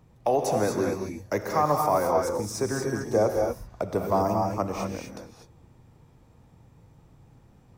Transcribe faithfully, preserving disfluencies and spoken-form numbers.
Ultimately, Iconophiles considered his death a divine punishment.